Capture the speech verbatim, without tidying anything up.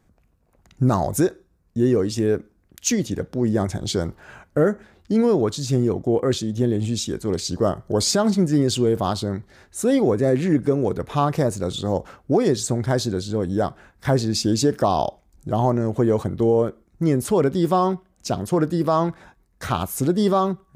脑子也有一些具体的不一样产生。而因为我之前有过二十一天连续写作的习惯，我相信这件事会发生，所以我在日更我的 podcast 的时候，我也是从开始的时候一样，开始写一些稿，然后呢会有很多念错的地方、讲错的地方、卡词的地方，